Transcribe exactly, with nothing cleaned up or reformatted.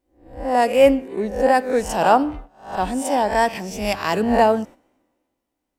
하긴 울트라쿨처럼 저 한채아가 당신의 아름다운